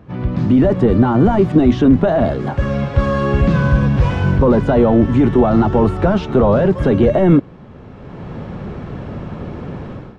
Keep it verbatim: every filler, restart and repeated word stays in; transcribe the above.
Bilety na live nation kropka p l. Polecają Wirtualna Polska, Stroer, C G M